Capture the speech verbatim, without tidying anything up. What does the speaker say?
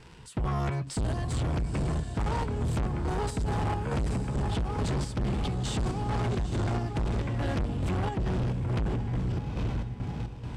Just wanna touch you, I knew from the start. You're just making sure you're